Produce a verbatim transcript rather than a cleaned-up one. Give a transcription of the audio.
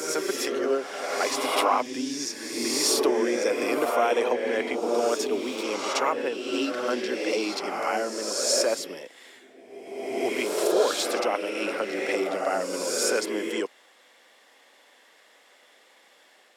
in particular likes to drop these these stories at the end of Friday, hoping that people go into the weekend, but dropping an eight hundred page environmental assessment, or being forced to drop an eight hundred page environmental assessment via